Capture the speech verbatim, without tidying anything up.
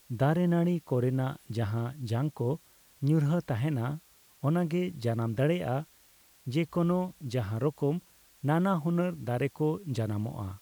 ᱫᱟᱨᱮ ᱱᱟᱹᱲᱤ ᱠᱚᱨᱮᱱᱟᱜ ᱡᱟᱦᱟᱸ ᱡᱟᱝᱠᱚ ᱧᱩᱨᱦᱟᱹ ᱛᱟᱦᱮᱱᱟ, ᱚᱱᱟᱜᱮ ᱡᱟᱱᱟᱢ ᱫᱟᱲᱮᱭᱟᱜᱼᱟ ᱾ ᱡᱮᱠᱳᱱᱳ ᱡᱟᱦᱟᱸ ᱨᱚᱠᱚᱢ ᱱᱟᱱᱟ ᱦᱩᱱᱟᱹᱨ ᱫᱟᱨᱮ ᱠᱚ ᱡᱟᱱᱟᱢᱚᱜᱼᱟ ᱾